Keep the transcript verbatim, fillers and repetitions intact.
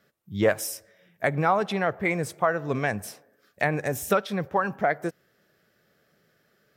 Yes, acknowledging our pain is part of lament, and as such an important practice